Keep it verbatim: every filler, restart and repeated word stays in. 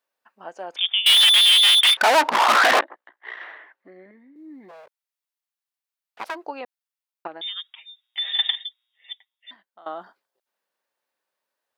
맞아. 까먹고. 음. 해장국이 가능 아.